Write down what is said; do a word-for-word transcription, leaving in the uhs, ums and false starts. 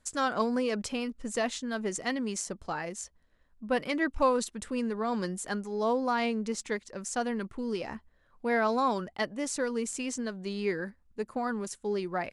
not only obtained possession of his enemies' supplies, but interposed between the Romans and the low-lying district of southern Apulia, where alone, at this early season of the year, the corn was fully ripe.